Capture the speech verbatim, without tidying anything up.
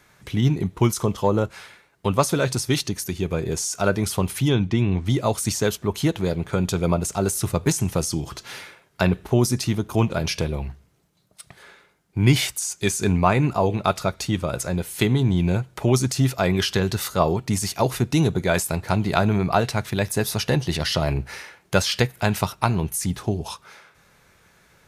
Disziplin, Impulskontrolle und was vielleicht das Wichtigste hierbei ist, allerdings von vielen Dingen, wie auch sich selbst blockiert werden könnte, wenn man das alles zu verbissen versucht, eine positive Grundeinstellung. Nichts ist in meinen Augen attraktiver als eine feminine, positiv eingestellte Frau, die sich auch für Dinge begeistern kann, die einem im Alltag vielleicht selbstverständlich erscheinen. Das steckt einfach an und zieht hoch.